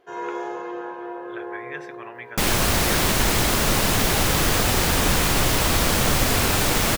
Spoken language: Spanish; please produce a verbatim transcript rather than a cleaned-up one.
Las medidas económicas